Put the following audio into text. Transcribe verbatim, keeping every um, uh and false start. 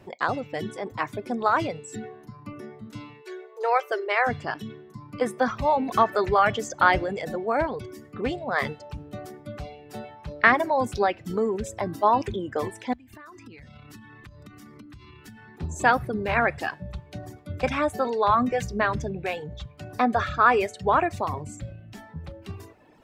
elephants and African lions. North America is the home of the largest island in the world, Greenland. Animals like moose and bald eagles can be found here. South America. It has the longest mountain range and the highest waterfalls.